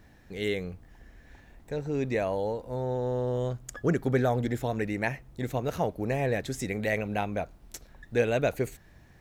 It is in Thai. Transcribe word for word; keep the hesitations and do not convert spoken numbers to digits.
เองก็คือเดี๋ยวโอ้เดี๋ยวกูไปลองยูนิฟอร์มเลยดีไหมยูนิฟอร์มต้องเข้ากูแน่เลยชุดสีแดงๆดำๆแบบเดินแล้วแบบ